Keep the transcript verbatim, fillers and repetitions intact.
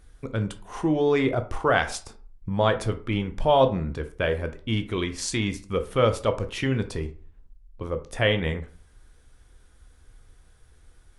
and cruelly oppressed might have been pardoned if they had eagerly seized the first opportunity of obtaining